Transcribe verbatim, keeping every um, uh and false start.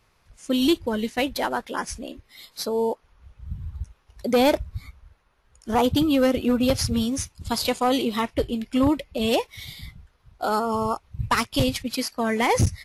fully qualified Java class name. So there, writing your U D Fs means, first of all, you have to include a uh, package which is called as